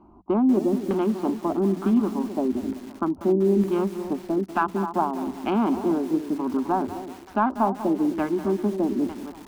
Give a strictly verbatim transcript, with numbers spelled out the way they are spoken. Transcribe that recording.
They're your destination for unbeatable savings, from premium gifts to show-stopping flowers and irresistible desserts. Start by saving thirty-three percent this